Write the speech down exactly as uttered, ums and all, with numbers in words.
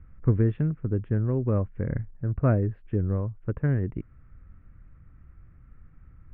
Provision for the general welfare implies general fraternity.